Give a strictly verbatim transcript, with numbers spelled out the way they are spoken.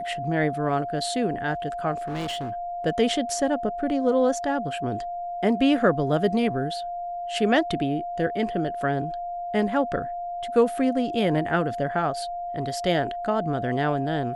should marry Veronica soon after the confirmation, that they should set up a pretty little establishment and be her beloved neighbors. She meant to be their intimate friend and helper, to go freely in and out of their house, and to stand godmother now and then.